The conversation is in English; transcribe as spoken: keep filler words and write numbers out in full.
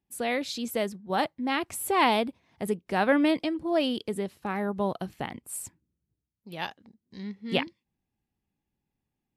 Chancellor, she says what Max said as a government employee is a fireable offense. Yeah. Mm-hmm. Yeah.